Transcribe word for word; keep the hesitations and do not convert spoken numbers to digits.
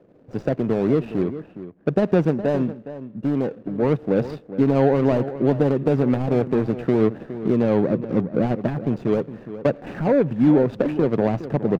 It's a secondary issue. But that doesn't then deem it worthless, you know, or like, well, then it doesn't matter if there's a true, you know, a, a backing to it. But how have you, especially over the last couple of